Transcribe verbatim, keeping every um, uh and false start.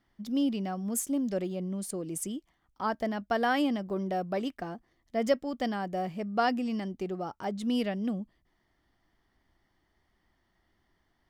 ಅಜ್ಮೀರಿನ Muslim ದೊರೆಯನ್ನು ಸೋಲಿಸಿ, ಆತನ ಪಲಾಯನಗೊಂಡ ಬಳಿಕ ರಜಪೂತನಾದ ಹೆಬ್ಬಾಗಿಲಿನಂತಿರುವ ಅಜ್ಮೀರನ್ನು